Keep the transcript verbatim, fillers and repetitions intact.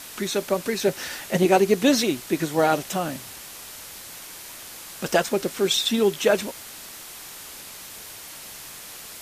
precept on precept. And you got to get busy because we're out of time. But that's what the first sealed judgment